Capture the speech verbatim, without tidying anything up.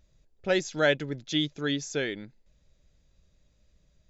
Place red with G three soon.